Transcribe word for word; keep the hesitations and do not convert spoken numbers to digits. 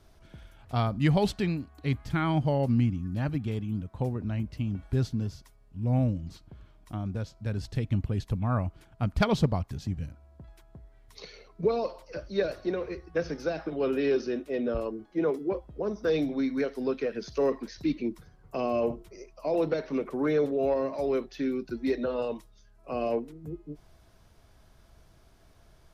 Uh, you're hosting a town hall meeting navigating the COVID nineteen business loans um, that's, that is taking place tomorrow. Um, tell us about this event. Well, yeah, you know, it, that's exactly what it is. And, and um, you know, what one thing we, we have to look at, historically speaking, uh, all the way back from the Korean War, all the way up to, to Vietnam, uh,